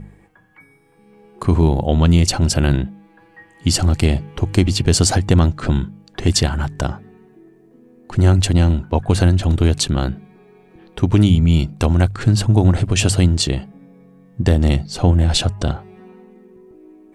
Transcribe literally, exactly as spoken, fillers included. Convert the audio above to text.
그 후 어머니의 장사는 이상하게 도깨비집에서 살 때만큼 되지 않았다. 그냥저냥 먹고 사는 정도였지만 두 분이 이미 너무나 큰 성공을 해보셔서인지 내내 서운해하셨다.